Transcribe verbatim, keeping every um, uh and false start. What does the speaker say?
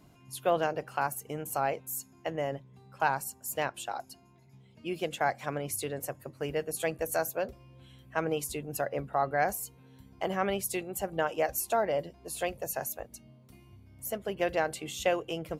Scroll down to Class Insights and then Class Snapshot. You can track how many students have completed the strength assessment, how many students are in progress, and how many students have not yet started the strength assessment. Simply go down to Show Incomplete